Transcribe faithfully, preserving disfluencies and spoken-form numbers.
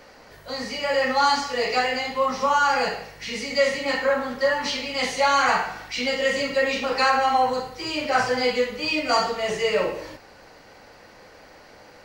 În zilele noastre care ne înconjoară și zi de zi ne frământăm și vine seara și ne trezim că nici măcar nu am avut timp ca să ne gândim la Dumnezeu.